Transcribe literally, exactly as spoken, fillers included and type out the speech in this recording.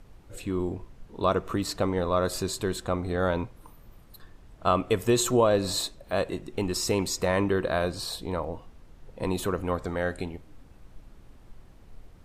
A few, a lot of priests come here, a lot of sisters come here, and um, if this was at, in the same standard as, you know, any sort of North American